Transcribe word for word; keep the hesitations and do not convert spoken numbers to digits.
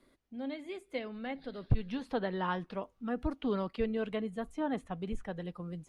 Non esiste un metodo più giusto dell'altro, ma è opportuno che ogni organizzazione stabilisca delle convenzioni.